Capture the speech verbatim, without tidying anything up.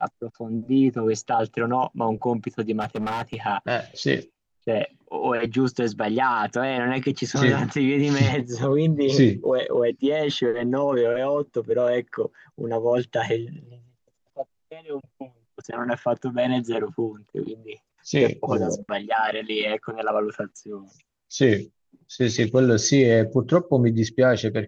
approfondito, quest'altro no, ma un compito di matematica, eh, sì. cioè, o è giusto o è sbagliato, eh? Non è che ci sono sì. tanti vie di mezzo, quindi sì. o, è, o è dieci, o è nove, o è otto, però ecco, una volta che è fatto bene un punto, se non è fatto bene zero punti, quindi sì, c'è poco da sbagliare lì, ecco, nella valutazione. Sì, sì, sì, quello sì, e purtroppo mi dispiace perché